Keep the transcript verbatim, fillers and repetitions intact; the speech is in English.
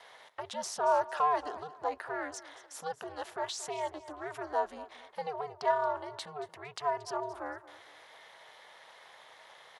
I just saw a car that looked like hers slip in the fresh sand at the river levee, and it went down into her three times over.